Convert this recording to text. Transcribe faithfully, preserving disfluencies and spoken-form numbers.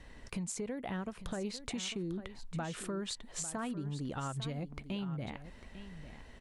considered out of place to shoot by first sighting the object aimed at.